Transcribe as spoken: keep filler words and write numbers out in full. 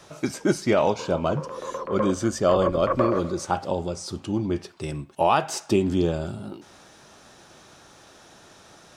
Es ist ja auch charmant und es ist ja auch in Ordnung und es hat auch was zu tun mit dem Ort, den wir